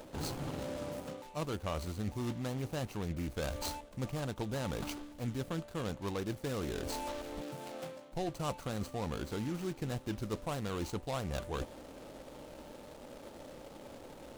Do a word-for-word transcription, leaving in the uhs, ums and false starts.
Other causes include manufacturing defects, mechanical damage, and different current-related failures. Pole-top transformers are usually connected to the primary supply network.